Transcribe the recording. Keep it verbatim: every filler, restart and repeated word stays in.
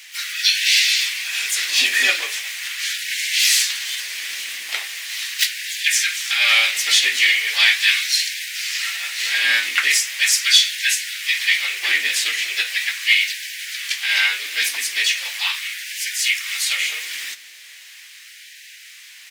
It's uh, especially during live demos. And this especially this thing on like the assertion that I can read and request this magical button succeed on assertion.